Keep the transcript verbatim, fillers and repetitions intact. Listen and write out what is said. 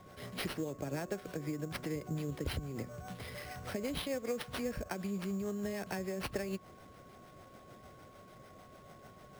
Число аппаратов в ведомстве не уточнили. Входящая в Ростех объединенная авиастроительство